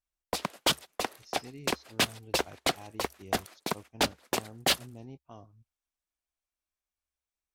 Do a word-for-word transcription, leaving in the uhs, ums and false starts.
The city is surrounded by paddy fields, coconut farms, and many ponds.